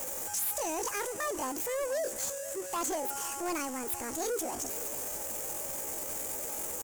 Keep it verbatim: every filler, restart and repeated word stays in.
stood out of my bed for a week. That is, when I once got into it.